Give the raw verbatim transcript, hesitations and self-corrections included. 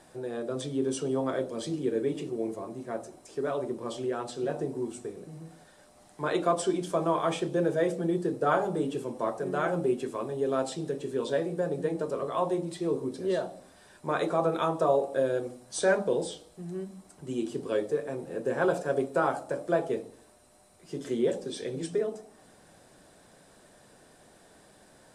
En uh, dan zie je dus zo'n jongen uit Brazilië, daar weet je gewoon van. Die gaat het geweldige Braziliaanse Latin groove spelen. Mm-hmm. Maar ik had zoiets van, nou als je binnen vijf minuten daar een beetje van pakt en mm-hmm. daar een beetje van. En je laat zien dat je veelzijdig bent. Ik denk dat dat nog altijd iets heel goeds is. Ja. Maar ik had een aantal uh, samples mm-hmm. die ik gebruikte. En uh, de helft heb ik daar ter plekke gecreëerd, dus ingespeeld.